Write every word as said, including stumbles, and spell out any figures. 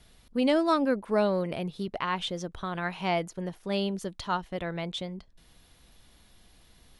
We no longer groan and heap ashes upon our heads when the flames of Tophet are mentioned.